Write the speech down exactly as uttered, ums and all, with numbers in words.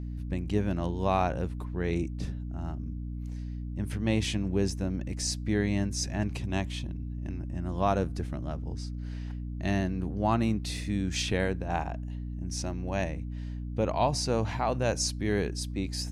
We've been given a lot of great um, information, wisdom, experience, and connection in, in a lot of different levels. And wanting to share that in some way, but also how that Spirit speaks